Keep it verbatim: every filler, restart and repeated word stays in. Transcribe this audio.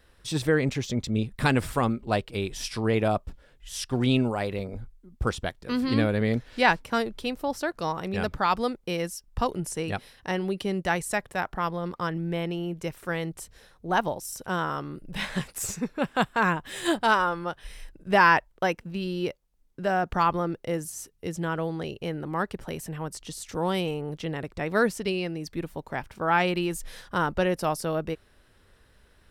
It's just very interesting to me, kind of from like a straight up screenwriting perspective. Mm-hmm. You know what I mean? Yeah, came full circle. I mean, yeah. the problem is potency, yep. and we can dissect that problem on many different levels. Um, that's um, that like the the problem is is not only in the marketplace and how it's destroying genetic diversity and these beautiful craft varieties, uh, but it's also a big